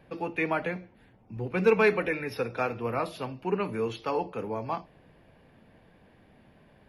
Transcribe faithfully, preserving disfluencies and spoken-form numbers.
શકો તે માટે ભૂપેન્દ્રભાઈ પટેલની સરકાર દ્વારા સંપૂર્ણ વ્યવસ્થાઓ કરવામાં